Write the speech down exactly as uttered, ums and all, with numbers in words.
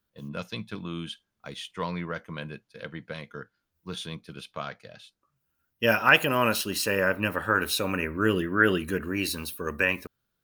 and nothing to lose. I strongly recommend it to every banker listening to this podcast. Yeah, I can honestly say I've never heard of so many really, really good reasons for a bank to